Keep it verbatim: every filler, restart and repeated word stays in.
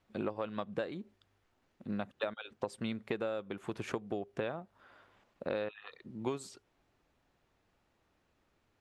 اللي هو المبدئي، انك تعمل تصميم كده بالفوتوشوب وبتاع. آه، جزء